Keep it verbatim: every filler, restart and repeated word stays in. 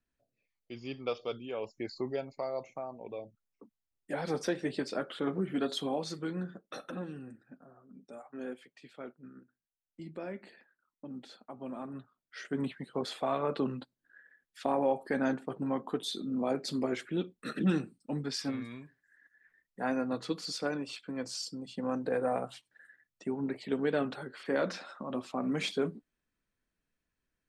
Wie sieht denn das bei dir aus? Gehst du gern Fahrrad fahren oder? Ja, tatsächlich, jetzt aktuell, wo ich wieder zu Hause bin, ähm, da haben wir effektiv halt ein E-Bike und ab und an schwinge ich mich aufs Fahrrad und fahre aber auch gerne einfach nur mal kurz in den Wald zum Beispiel, um ein bisschen Mhm. ja, in der Natur zu sein. Ich bin jetzt nicht jemand, der da die hundert Kilometer am Tag fährt oder fahren möchte.